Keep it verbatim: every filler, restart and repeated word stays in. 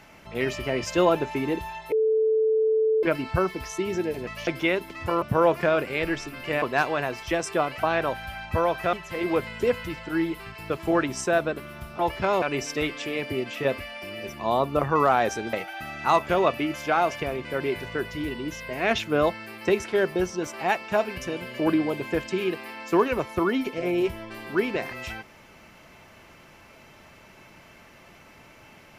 Anderson County still undefeated. We have the perfect season, and again, per Pearl Code, Anderson County. That one has just gone final. Pearl Code, Haywood fifty-three to forty-seven. Pearl Code County State Championship is on the horizon. Alcoa beats Giles County thirty-eight to thirteen, and East Nashville takes care of business at Covington forty-one to fifteen. So we're going to have a three A rematch.